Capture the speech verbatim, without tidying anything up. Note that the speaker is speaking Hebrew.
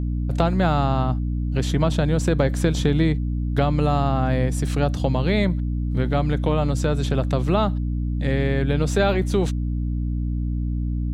קטן מהרשימה שאני עושה באקסל שלי, גם לספריית חומרים וגם לכל הנושא הזה של הטבלה, לנושא הריצוף.